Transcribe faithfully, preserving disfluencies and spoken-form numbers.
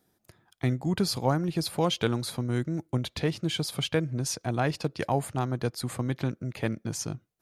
Ein gutes räumliches Vorstellungsvermögen und technisches Verständnis erleichtert die Aufnahme der zu vermittelnden Kenntnisse.